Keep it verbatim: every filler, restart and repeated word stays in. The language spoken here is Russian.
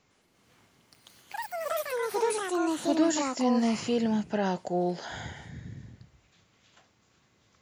художественные фильмы про акул